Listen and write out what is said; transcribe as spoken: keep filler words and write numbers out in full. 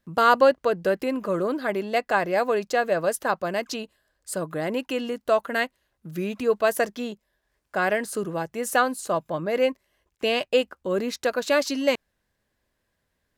बाबत पद्दतीन घडोवन हाडिल्ले कार्यावळीच्या वेवस्थापनाची सगळ्यांनी केल्ली तोखणाय वीट येवपासारकी, कारण सुरवातीसावन सोंपमेरेन तें एक अरिश्ट कशें आशिल्लें.